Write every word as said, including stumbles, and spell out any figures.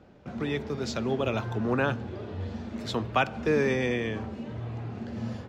Proyectos de salud para las comunas que son parte de,